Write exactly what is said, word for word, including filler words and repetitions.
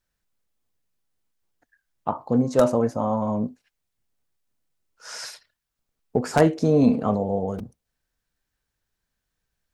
あ、こんにちは、沙織さん。僕最近、あの、